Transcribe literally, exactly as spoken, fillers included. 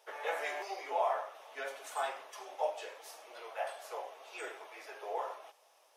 Every room you are, you have to find two objects in the bed. So here it would be the door.